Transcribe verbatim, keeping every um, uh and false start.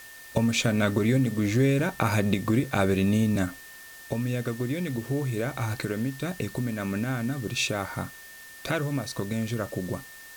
Omushana guriyo nigujwera aha diguri abiri niina. Omuyaga guriyo niguhuhira aha kilomita ikumi na munaana buri shaaha. Tihariho masiko g'enjura kugwa.